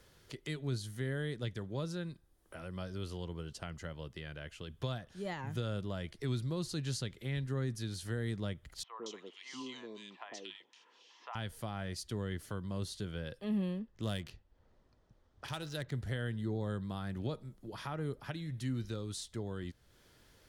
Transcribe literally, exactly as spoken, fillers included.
It was very like there wasn't. Uh, there, might, there was a little bit of time travel at the end, actually, but yeah, the like it was mostly just like androids. It was very like sort, sort of a human, human type, type sci-fi story for most of it. Mm-hmm. Like, how does that compare in your mind? What? How do how do you do those stories?